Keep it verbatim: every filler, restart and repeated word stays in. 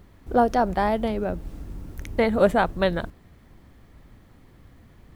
เราจับได้ในแบบในโทรศัพท์มันอะ